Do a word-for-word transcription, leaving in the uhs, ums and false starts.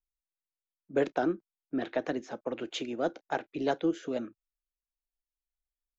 Bertan, merkataritza portu txiki bat arpilatu zuen.